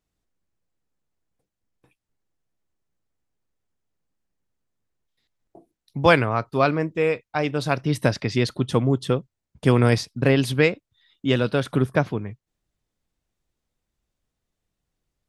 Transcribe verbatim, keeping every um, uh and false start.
Bueno, actualmente hay dos artistas que sí escucho mucho, que uno es Rels B y el otro es Cruz Cafune.